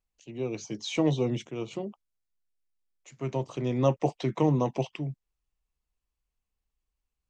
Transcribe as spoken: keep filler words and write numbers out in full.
rigueur et cette science de la musculation, tu peux t'entraîner n'importe quand, n'importe où.